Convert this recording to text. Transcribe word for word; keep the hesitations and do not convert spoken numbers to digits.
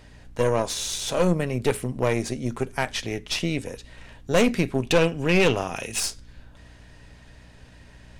There are so many different ways that you could actually achieve it. Lay people don't realise